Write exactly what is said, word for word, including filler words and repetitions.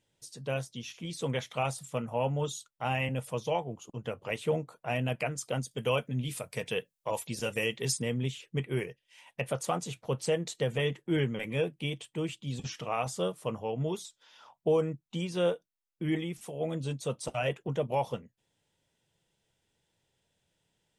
dass die Schließung der Straße von Hormuz eine Versorgungsunterbrechung einer ganz, ganz bedeutenden Lieferkette auf dieser Welt ist, nämlich mit Öl. Etwa zwanzig Prozent der Weltölmenge geht durch diese Straße von Hormuz und diese Öllieferungen sind zurzeit unterbrochen.